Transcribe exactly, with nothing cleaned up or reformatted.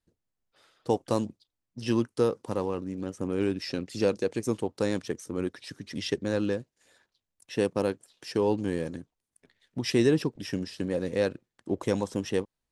Toptancılıkta para var diyeyim ben sana, öyle düşünüyorum. Ticaret yapacaksan toptan yapacaksın. Böyle küçük küçük işletmelerle şey yaparak bir şey olmuyor yani. Bu şeylere çok düşünmüştüm yani, eğer okuyamazsam şey